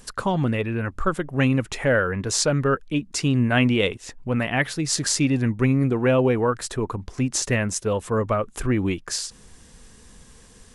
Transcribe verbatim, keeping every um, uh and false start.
culminated in a perfect reign of terror in December eighteen ninety-eight, when they actually succeeded in bringing the railway works to a complete standstill for about three weeks.